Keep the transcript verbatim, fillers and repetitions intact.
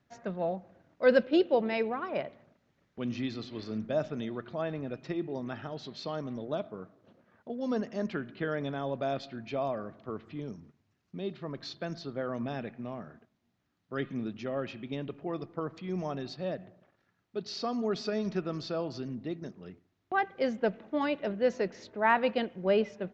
festival, or the people may riot. When Jesus was in Bethany, reclining at a table in the house of Simon the leper, a woman entered carrying an alabaster jar of perfume, made from expensive aromatic nard. Breaking the jar, she began to pour the perfume on his head. But some were saying to themselves indignantly, "What is the point of this extravagant waste of